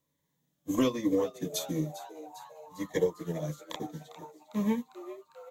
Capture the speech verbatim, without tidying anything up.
really wanted to, you could open your eyes. Mm-hmm.